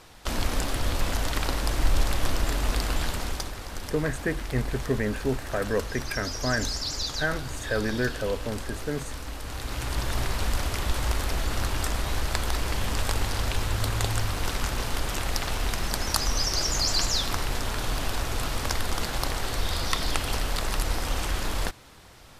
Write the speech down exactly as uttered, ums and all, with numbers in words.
Domestic interprovincial fiber optic trunk lines and cellular telephone systems.